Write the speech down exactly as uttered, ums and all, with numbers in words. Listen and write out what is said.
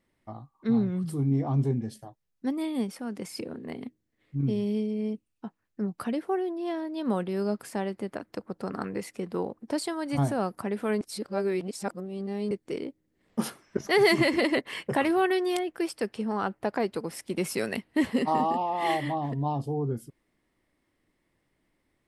あ、うんはい、普通うん。に安全でした。まあね、そうですよね。うん。ええあ、でもカリフォルニアにも留学されてたってことなんですけど、私も実はい。はカリフォルニアシカゴにしかいないてて、ですか。カリフォルニア行く人基本あったかいとこ好きですよね。ああ、まあまあ、そうです。